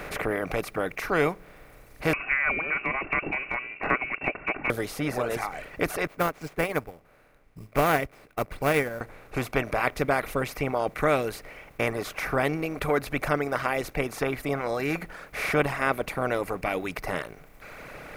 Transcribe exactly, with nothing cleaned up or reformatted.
his career in Pittsburgh. True, his every season is it's it's not sustainable. But a player who's been back-to-back first-team All-Pros and is trending towards becoming the highest-paid safety in the league should have a turnover by week ten.